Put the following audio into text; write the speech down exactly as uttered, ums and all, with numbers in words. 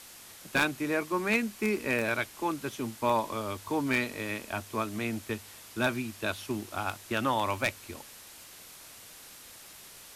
Tanti gli argomenti, eh, raccontaci un po' eh, come è attualmente la vita su a Pianoro Vecchio.